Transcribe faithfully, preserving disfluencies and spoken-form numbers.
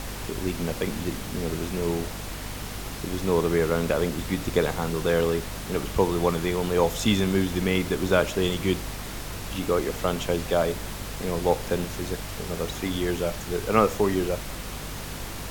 leading. I think that, you know, there was no there was no other way around it. I think it was good to get it handled early, and it was probably one of the only off-season moves they made that was actually any good. You got your franchise guy, you know, locked in for another three years after the, another four years after.